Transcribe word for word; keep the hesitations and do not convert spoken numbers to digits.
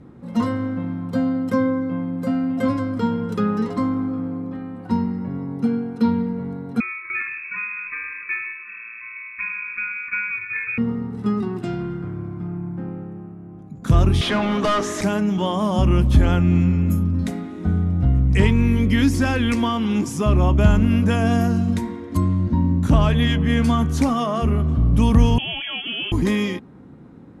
Karşımda sen varken en güzel manzara bende. Kalbim atar durur